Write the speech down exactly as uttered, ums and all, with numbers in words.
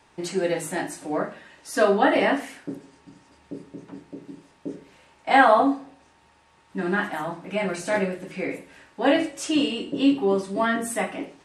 intuitive sense for. So what if L, no not L, again we're starting with the period. What if T equals one second?